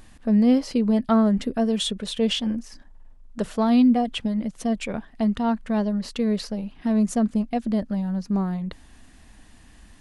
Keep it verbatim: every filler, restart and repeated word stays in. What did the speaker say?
From this he went on to other superstitions, the Flying Dutchman, et cetera, and talked rather mysteriously, having something evidently on his mind.